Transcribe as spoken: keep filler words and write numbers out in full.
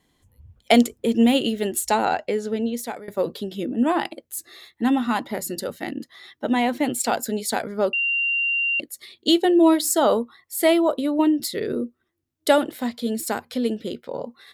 and it may even start is when you start revoking human rights. And I'm a hard person to offend, but my offense starts when you start revoking rights. Even more so, say what you want to. Don't fucking start killing people.